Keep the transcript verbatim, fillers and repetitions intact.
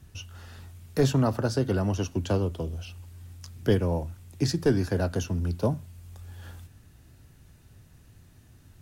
Es una frase que la hemos escuchado todos. Pero, ¿y si te dijera que es un mito?